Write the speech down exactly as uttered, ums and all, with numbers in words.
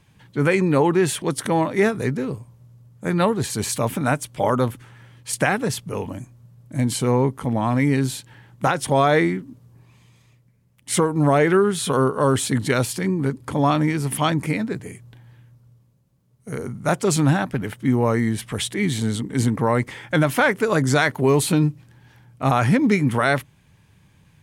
Do they notice what's going on? Yeah, they do. They notice this stuff, and that's part of status building. And so Kalani is – that's why certain writers are, are suggesting that Kalani is a fine candidate. Uh, that doesn't happen if B Y U's prestige isn't, isn't growing. And the fact that, like, Zach Wilson, uh, him being drafted